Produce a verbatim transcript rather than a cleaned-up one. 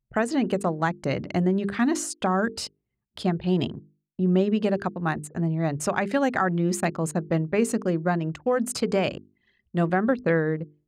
president gets elected, and then you kind of start campaigning. You maybe get a couple months, and then you're in. So I feel like our news cycles have been basically running towards today, November third,